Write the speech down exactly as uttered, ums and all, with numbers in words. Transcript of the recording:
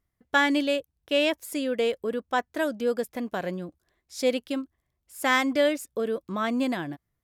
ജപ്പാനിലെ കെഎഫ്‌സിയുടെ ഒരു പത്ര ഉദ്യോഗസ്ഥൻ പറഞ്ഞു, ശരിക്കും, സാൻഡേഴ്സ് ഒരു മാന്യനാണ്.